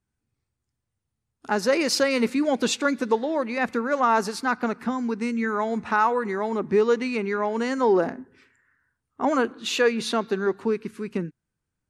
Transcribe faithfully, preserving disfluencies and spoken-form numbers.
Isaiah is saying if you want the strength of the Lord, you have to realize it's not going to come within your own power and your own ability and your own intellect. I want to show you something real quick if we can